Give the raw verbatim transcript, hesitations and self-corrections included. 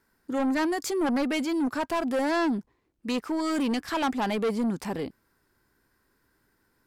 रंजानो थिनहरनाय बायदि नुखाथारदों। बेखौ ओरैनो खालामफ्लानाय बायदि नुथारो।